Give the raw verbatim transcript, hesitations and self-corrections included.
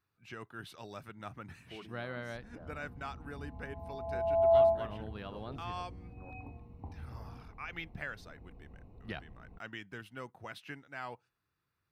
Joker's eleven nominations. Right, right, right. That I've not really paid full attention to Best Picture. On all the other ones. Um, I mean, Parasite would be, would yeah. be mine. I mean, there's no question. Now,